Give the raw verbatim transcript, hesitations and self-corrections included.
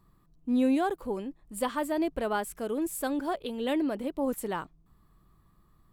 न्यूयॉर्कहून जहाजाने प्रवास करून संघ इंग्लंडमध्ये पोहोचला.